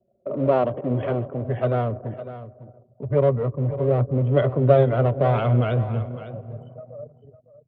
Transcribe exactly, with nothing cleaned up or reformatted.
بارك في محلكم في حلالكم وفي ربعكم وأخواتكم، يجمعكم دائما على طاعة ومعزة.